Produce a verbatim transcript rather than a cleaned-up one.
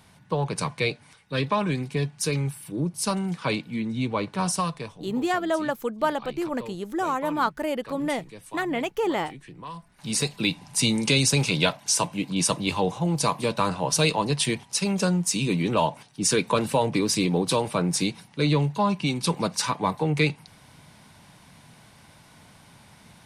多嘅襲擊。黎巴嫩嘅政府真係願意為加沙嘅இந்தியாவில் உள்ள ஃபுட்பாலை பத்தி உனக்கு இவ்ளோ ஆழமா அக்கறை இருக்கும்னு நான் நினைக்கல。以色列戰機星期日十月二十二號空襲約旦河西岸一處清真寺嘅院落，以色列軍方表示武裝分子利用該建築物策劃攻擊。